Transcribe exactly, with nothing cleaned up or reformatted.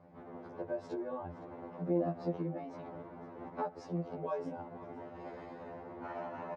the best of your life. It'll be absolutely amazing. Absolutely. Why is that?